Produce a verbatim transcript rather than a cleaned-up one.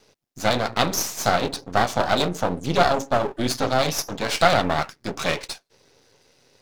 Seine Amtszeit war vor allem vom Wiederaufbau Österreichs und der Steiermark geprägt.